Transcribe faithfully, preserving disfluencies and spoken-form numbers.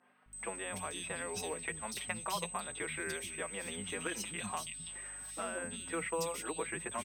中间的话，预先如果血糖偏高的话呢，就是需要面临一些问题哈。嗯，就是说，如果是血糖